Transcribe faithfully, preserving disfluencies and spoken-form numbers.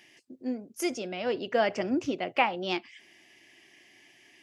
嗯，自己没有一个整体的概念。